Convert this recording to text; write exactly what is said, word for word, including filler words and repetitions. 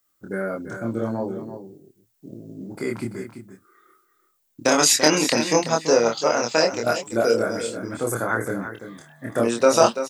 ده ده كان دراما و... وكئيب جدا. ده بس كان كان فيهم حد خ... انا فاكر لا لا لا مش مش قصدك على حاجه تانية. انت مش ده صح؟